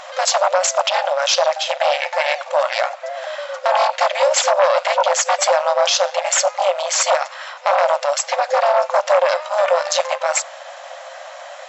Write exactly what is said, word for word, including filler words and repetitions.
Facciamo posto Genova, Šerakime i Kajek Polja. Ali intervju s ovo denje specijalno vaša divisotnije emisija, a radosti makara kotar poro dživni pas.